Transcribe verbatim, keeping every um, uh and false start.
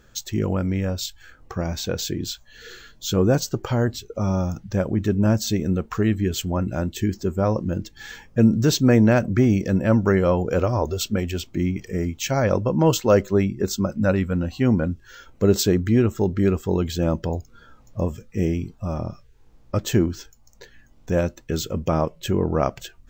T O M E S processes. So that's the part uh, that we did not see in the previous one on tooth development. And this may not be an embryo at all. This may just be a child, but most likely it's not even a human, but it's a beautiful, beautiful example of a, uh, a tooth that is about to erupt.